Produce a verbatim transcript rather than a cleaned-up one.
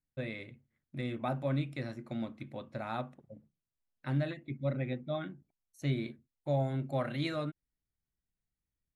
de, de Bad Bunny, que es así como tipo trap, o- ándale, tipo reggaetón, sí, con corridos.